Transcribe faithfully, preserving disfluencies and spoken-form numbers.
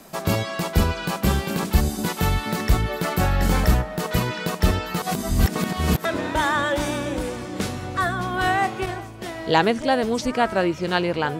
La mezcla de música tradicional irlandesa